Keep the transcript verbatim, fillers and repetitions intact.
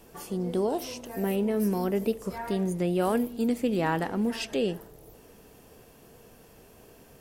Sin d'uost meina Moda Decurtins da Glion ina filiala a Mustér.